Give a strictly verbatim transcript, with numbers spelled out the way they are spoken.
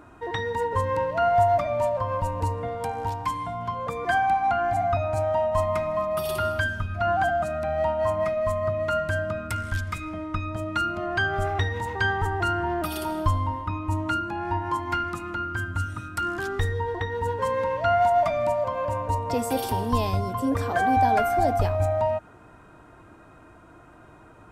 这些平面已经考虑到了侧角。